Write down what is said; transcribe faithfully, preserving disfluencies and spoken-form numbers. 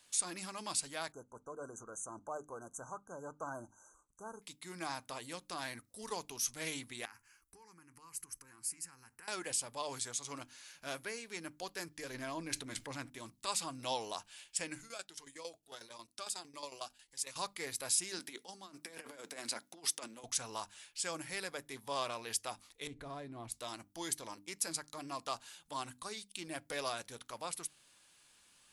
jossain ihan omassa jääkiekko-todellisuudessaan paikoin, että se hakee jotain kärkikynää tai jotain kurotusveiviä kolmen vastustajan sisällä täydessä vauhdissa, jossa sun veivin potentiaalinen onnistumisprosentti on tasan nolla, sen hyöty sun joukkueelle on tasan nolla, ja se hakee sitä silti oman terveytensä kustannuksella. Se on helvetin vaarallista, eikä ainoastaan Puistolan itsensä kannalta, vaan kaikki ne pelaajat, jotka vastustavat